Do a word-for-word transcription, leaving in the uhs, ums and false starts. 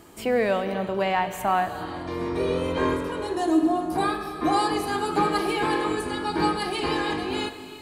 Serial, you know, the way I saw it.